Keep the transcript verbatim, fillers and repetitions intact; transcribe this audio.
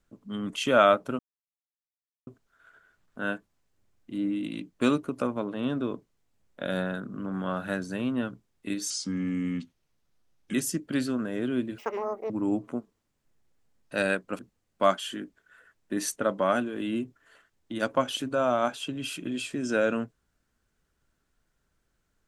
um teatro, né? E pelo que eu estava lendo, é, numa resenha, esse, esse prisioneiro, ele formou um grupo é, para parte desse trabalho aí, e a partir da arte eles, eles fizeram